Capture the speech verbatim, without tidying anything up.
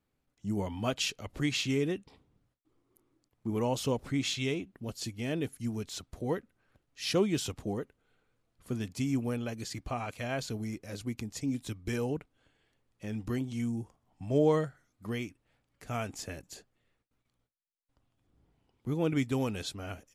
You are much appreciated. We would also appreciate, once again, if you would support, show your support for the D U N Legacy Podcast, and we as we continue to build and bring you more great content. We're going to be doing this, man.